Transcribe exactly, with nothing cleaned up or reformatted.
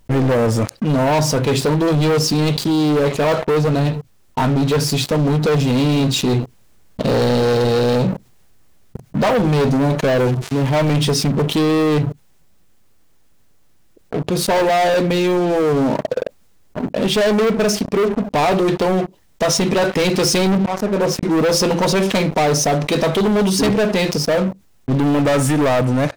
Maravilhosa. Nossa, a questão do Rio, assim, é que é aquela coisa, né? A mídia assista muito a gente. É... Dá um medo, né, cara? Realmente, assim, porque o pessoal lá é meio... Já é meio, parece que preocupado, ou então tá sempre atento, assim, não passa aquela segurança, não consegue ficar em paz, sabe? Porque tá todo mundo sempre atento, sabe? Todo mundo asilado, né?